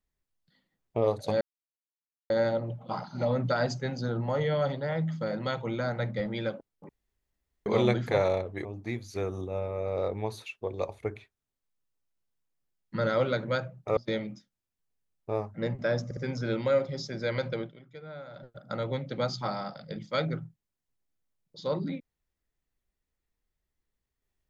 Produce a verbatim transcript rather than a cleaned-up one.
اه صح. لو انت عايز تنزل المية هناك، فالمية كلها هناك جميلة، كلها بيقول لك نظيفة. آه، بيقول زي آه، مصر ولا افريقيا؟ ما انا اقول لك بقى اه. فهمت. اه. ان انت عايز تنزل المية وتحس زي ما انت بتقول كده. انا كنت بصحى الفجر، اصلي